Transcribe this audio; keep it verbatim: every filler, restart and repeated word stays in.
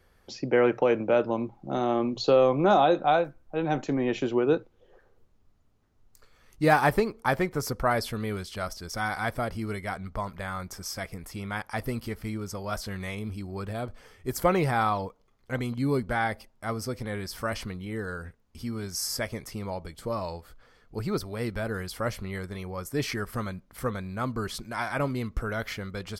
He barely played in Bedlam. Um, so no, I, I I didn't have too many issues with it. Yeah, I think I think the surprise for me was Justice. I, I thought he would have gotten bumped down to second team. I, I think if he was a lesser name, he would have. It's funny how, I mean, you look back, I was looking at his freshman year, he was second team All Big twelve. Well, he was way better his freshman year than he was this year from a from a numbers. I don't mean production, but just